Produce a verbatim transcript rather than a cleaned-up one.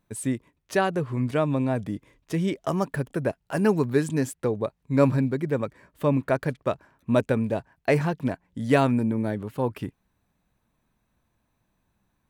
ꯑꯁꯤ ꯆꯥꯗ ꯍꯨꯝꯗ꯭ꯔꯥꯃꯉꯥꯗꯤ ꯆꯍꯤ ꯑꯃꯈꯛꯇꯗ ꯑꯅꯧꯕ ꯕꯤꯖꯤꯅꯦꯁ ꯇꯧꯕ ꯉꯝꯍꯟꯕꯒꯤꯗꯃꯛ ꯐꯝ ꯀꯥꯈꯠꯄ ꯃꯇꯝꯗ ꯑꯩꯍꯥꯛꯅ ꯌꯥꯝꯅ ꯅꯨꯡꯉꯥꯏꯕ ꯐꯥꯎꯈꯤ ꯫